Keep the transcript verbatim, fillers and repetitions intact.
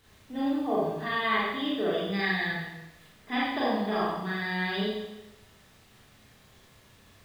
นุ่งห่มผ้าที่สวยงามทัดทรงดอกไม้